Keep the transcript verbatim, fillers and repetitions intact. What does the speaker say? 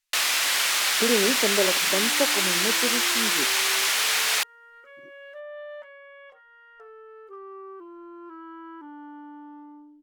Lì també l'extensa com un mètode distingit.